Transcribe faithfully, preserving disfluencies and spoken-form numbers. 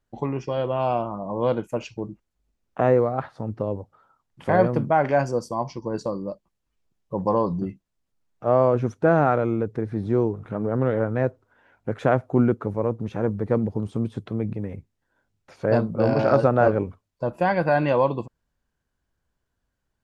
وكل شويه بقى اغير الفرش كله. ايوه احسن طبعا. في حاجه فاهم. بتتباع جاهزه بس ما اعرفش كويسه ولا لا. كبرات دي. اه شفتها على التلفزيون كانوا بيعملوا اعلانات، مش عارف كل الكفرات مش عارف بكام، ب خمسمية ستمية جنيه. أنت فاهم طب لو مش آه، اصلا طب اغلى. طب في حاجه تانية برضه.